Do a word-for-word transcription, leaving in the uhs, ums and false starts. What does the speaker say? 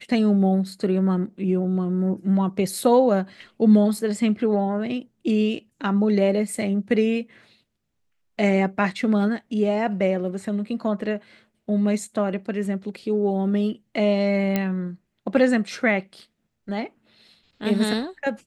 tem um monstro e uma, e uma, mu- uma pessoa, o monstro é sempre o homem e a mulher é sempre é, a parte humana e é a Bela. Você nunca encontra uma história, por exemplo, que o homem é. Ou, por exemplo, Shrek, né? E aí você Uhum. nunca